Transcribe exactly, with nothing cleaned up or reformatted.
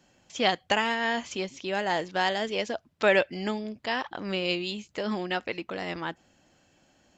hacia atrás y esquiva las balas y eso, pero nunca me he visto una película de Matrix.